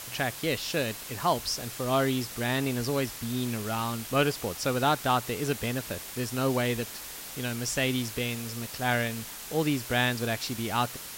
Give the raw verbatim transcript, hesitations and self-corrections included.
track, yes, sure, it, it helps, and Ferrari's branding has always been around motorsport, so without doubt there is a benefit. There's no way that, you know, Mercedes-Benz, McLaren, all these brands would actually be out there